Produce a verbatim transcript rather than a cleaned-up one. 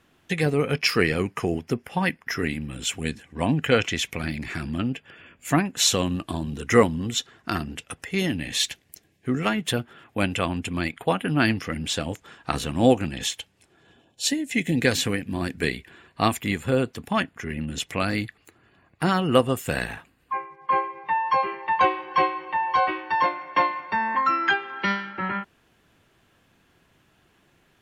together a trio called the Pipe Dreamers, with Ron Curtis playing Hammond, Frank Sun on the drums, and a pianist, who later went on to make quite a name for himself as an organist. See if you can guess who it might be after you've heard the Pipe Dreamers play Our Love Affair.